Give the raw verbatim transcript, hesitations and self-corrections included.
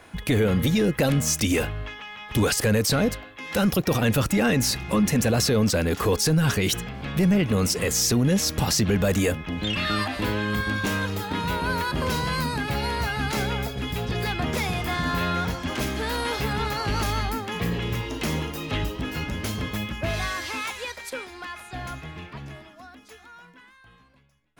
gehören wir ganz dir. Du hast keine Zeit? Dann drück doch einfach die eins und hinterlasse uns eine kurze Nachricht. Wir melden uns as soon as possible bei dir.